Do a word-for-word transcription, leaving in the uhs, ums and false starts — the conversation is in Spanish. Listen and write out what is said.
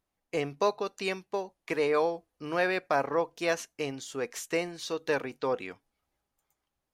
En poco tiempo creó nueve parroquias en su extenso territorio.